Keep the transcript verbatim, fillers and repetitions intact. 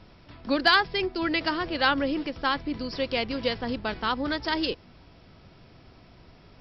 गुरदास सिंह तूर ने कहा कि राम रहीम के साथ भी दूसरे कैदियों जैसा ही बर्ताव होना चाहिए।